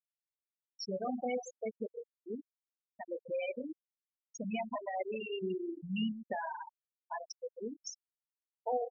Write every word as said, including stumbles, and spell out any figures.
Σχεδόν πες τέτοιο παιδί, καλοκαίρι, σε μια χαλαρή νύχτα Παρασκευής, όπου